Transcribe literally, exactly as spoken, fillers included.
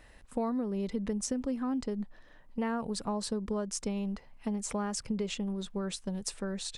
Formerly it had been simply haunted. Now it was also blood-stained, and its last condition was worse than its first.